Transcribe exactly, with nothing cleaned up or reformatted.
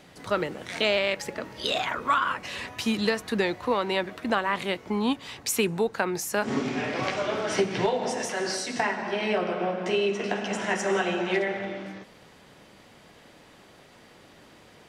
Tu promènerais, puis c'est comme « yeah, rock ». Puis là, tout d'un coup, on est un peu plus dans la retenue, puis c'est beau comme ça. C'est beau, ça sonne super bien. On a monté toute l'orchestration dans les lieux.